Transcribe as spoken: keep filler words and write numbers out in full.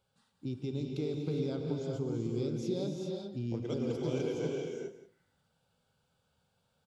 y tienen que pelear por su sobrevivencia. Y, porque no tienen poderes.